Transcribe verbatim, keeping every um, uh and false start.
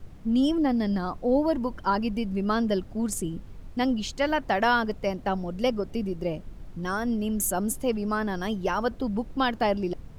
ನೀವ್ ನನ್ನನ್ನ over book ಆಗಿದ್ದಿದ್ ವಿಮಾನ್ದಲ್ ಕೂರ್ಸಿ ನಂಗ್ ಇಷ್ಟೆಲ್ಲ ತಡ ಆಗತ್ತೆ ಅಂತ ಮೊದ್ಲೇ ಗೊತ್ತಿದ್ದಿದ್ರೆ ನಾನ್ ನಿಮ್ ಸಂಸ್ಥೆ ವಿಮಾನನ ಯಾವತ್ತೂ ಬುಕ್ ಮಾಡ್ತಾ ಇರ್ಲಿಲ್ಲ.